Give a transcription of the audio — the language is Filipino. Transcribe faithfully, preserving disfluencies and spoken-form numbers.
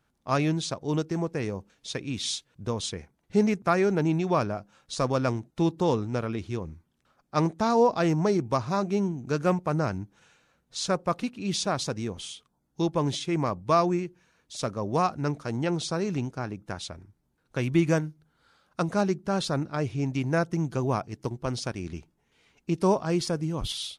ayon sa Una Timoteo six twelve. Hindi tayo naniniwala sa walang tutol na relihiyon. Ang tao ay may bahaging gagampanan sa pakikisa sa Diyos upang siya'y mabawi sa gawa ng kanyang sariling kaligtasan. Kaibigan, ang kaligtasan ay hindi nating gawa itong pansarili. Ito ay sa Diyos.